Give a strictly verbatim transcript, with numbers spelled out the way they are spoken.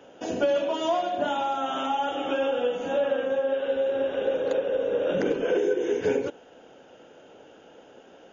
به مادر برسه.